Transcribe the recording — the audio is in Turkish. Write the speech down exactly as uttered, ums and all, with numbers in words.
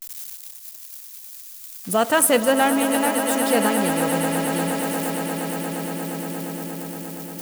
Zaten sebzeler, meyveler de Türkiye'den geliyor.